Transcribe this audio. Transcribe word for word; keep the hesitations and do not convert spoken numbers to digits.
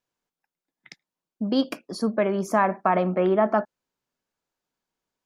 Vic supervisar para impedir ataques.